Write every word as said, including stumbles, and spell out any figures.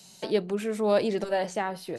也不是说一直都在下雪。